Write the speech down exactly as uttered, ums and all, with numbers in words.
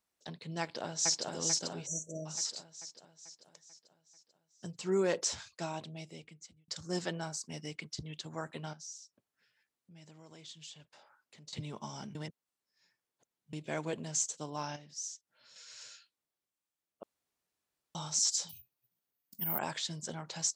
and connect us to those that we have lost. And through it, God, may they continue to live in us. May they continue to work in us. May the relationship continue on. We bear witness to the lives lost in our actions and our testimony.